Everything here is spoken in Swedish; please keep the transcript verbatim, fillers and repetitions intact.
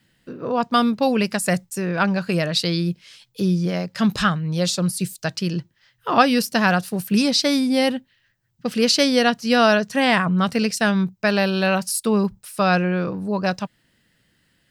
Och att man på olika sätt engagerar sig i, i kampanjer som syftar till ja, just det här att få fler tjejer, få fler tjejer att göra, träna till exempel, eller att stå upp för, våga ta